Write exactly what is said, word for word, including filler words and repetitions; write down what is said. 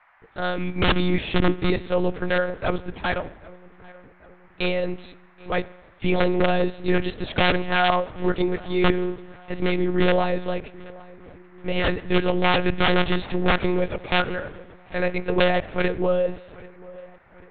Um, maybe you shouldn't be a solopreneur. That was the title. And my feeling was, you know, just describing how working with you has made me realize, like, man, there's a lot of advantages to working with a partner. And I think the way I put it was,